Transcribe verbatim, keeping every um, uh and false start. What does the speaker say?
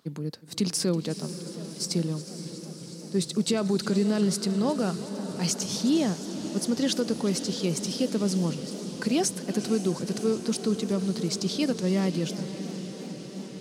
и будет. В тельце у тебя там стелиум. То есть у тебя будет кардинальности много, а стихия... Вот смотри, что такое стихия. Стихия — это возможность. Крест — это твой дух, это твой, то, что у тебя внутри. Стихия — это твоя одежда.